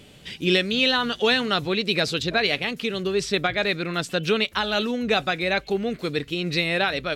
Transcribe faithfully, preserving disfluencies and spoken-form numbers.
Il Milan o è una politica societaria che anche non dovesse pagare per una stagione alla lunga pagherà comunque, perché in generale poi